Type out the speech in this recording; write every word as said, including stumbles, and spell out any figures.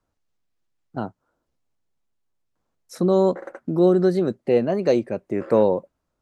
あ、そのゴールドジムって何がいいかっていうと